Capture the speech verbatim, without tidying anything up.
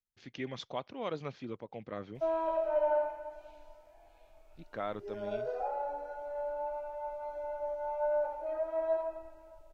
Fiquei umas quatro horas na fila pra comprar, viu? E caro também.